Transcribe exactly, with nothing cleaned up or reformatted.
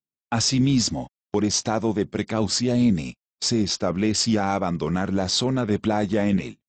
Asimismo, por estado de precaución, se establecía abandonar la zona de playa en el